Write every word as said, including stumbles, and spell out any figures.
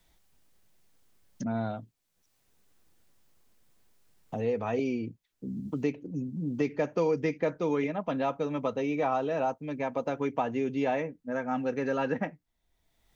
हाँ। अरे भाई, दिक, दिक्कत तो दिक्कत तो वही है ना, पंजाब का तुम्हें पता ही है क्या हाल है, रात में क्या पता कोई पाजी उजी आए मेरा काम करके चला जाए।